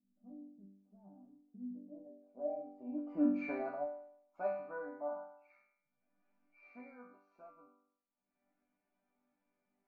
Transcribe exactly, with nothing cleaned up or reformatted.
Please subscribe to the Minute Friends YouTube channel. Thank you very much. Share the seventh